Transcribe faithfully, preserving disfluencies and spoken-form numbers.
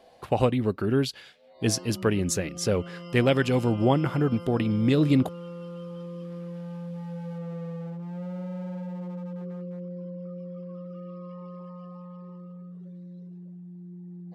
quality recruiters is, is pretty insane. So they leverage over one hundred forty million